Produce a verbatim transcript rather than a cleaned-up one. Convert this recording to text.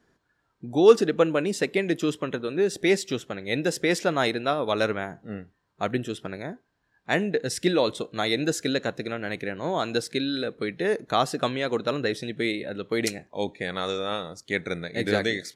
Goals depend பண்ணி second choose பண்ணுறது வந்து ஸ்பேஸ் சூஸ் பண்ணுங்கள். எந்த ஸ்பேஸில் நான் இருந்தால் வளருவேன் அப்படின்னு சூஸ் பண்ணுங்கள். அண்ட் ஸ்கில் ஆல்சோ, நான் எந்த ஸ்கில்லை கற்றுக்கணும்னு நினைக்கிறேனோ அந்த ஸ்கில்ல போயிட்டு காசு கம்மியாக கொடுத்தாலும் தயவு செஞ்சு போய் அதில் போயிடுங்க. ஓகே, நான் அதுதான் கேட்டிருந்தேன். எக்ஸாக்ட்லி